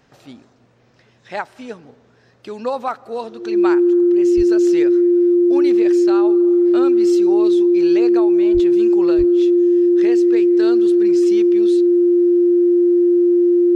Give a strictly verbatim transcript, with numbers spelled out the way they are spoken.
Reafirmo que o novo acordo climático precisa ser universal, ambicioso e legalmente vinculante, respeitando os princípios